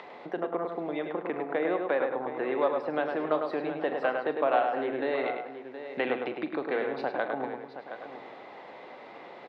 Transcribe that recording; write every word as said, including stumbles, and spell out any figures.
No conozco muy bien porque nunca he ido, pero como te digo, a veces me hace una opción interesante para salir de, de lo típico que vemos acá como